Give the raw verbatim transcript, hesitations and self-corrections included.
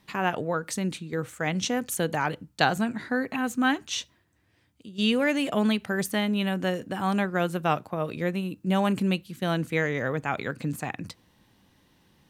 how that works into your friendship so that it doesn't hurt as much. You are the only person, you know, the, the Eleanor Roosevelt quote, you're the, no one can make you feel inferior without your consent.